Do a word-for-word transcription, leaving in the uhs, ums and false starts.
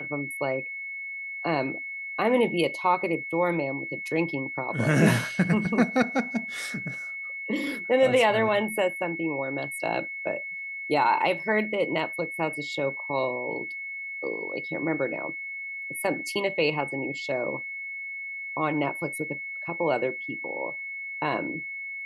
of them's like, um, I'm going to be a talkative doorman with a drinking problem. And then That's the other funny. one says something more messed up. But yeah, I've heard that Netflix has a show called, oh, I can't remember now. It's some, Tina Fey has a new show on Netflix with a couple other people. Um,